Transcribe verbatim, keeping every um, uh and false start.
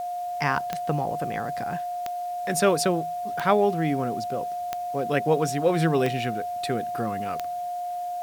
at the Mall of America. And so, so how old were you when it was built? What, like, what was the, what was your relationship to it growing up?